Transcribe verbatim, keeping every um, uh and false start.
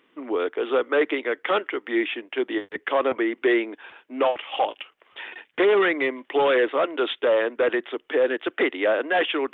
workers are making a contribution to the economy being not hot. Caring employers understand that it's a, and it's a pity. A national